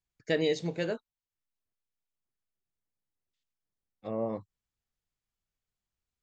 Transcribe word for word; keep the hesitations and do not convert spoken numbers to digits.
كان اسمه كده. اه.